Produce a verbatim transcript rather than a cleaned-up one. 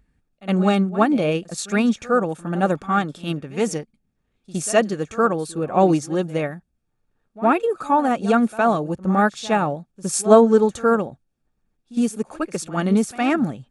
And when, one day, a strange turtle from another pond came to visit, he said to the turtles who had always lived there, "Why do you call that young fellow with the marked shell the slow little turtle? He is the quickest one in his family."